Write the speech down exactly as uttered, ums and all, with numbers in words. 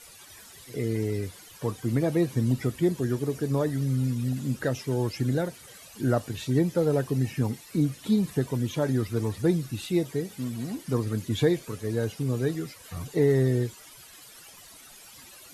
eh, por primera vez en mucho tiempo, yo creo que no hay un, un caso similar, la presidenta de la comisión y quince comisarios de los veintisiete, uh-huh. de los veintiséis, porque ella es uno de ellos, uh-huh. eh,